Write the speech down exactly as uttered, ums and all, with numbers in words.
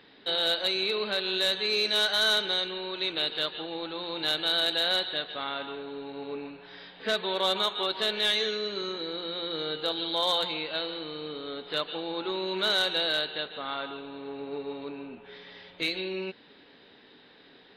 أيها الذين آمنوا لم تقولون ما لا تفعلون كبر مقتا عند الله أن تقولوا ما لا تفعلون إن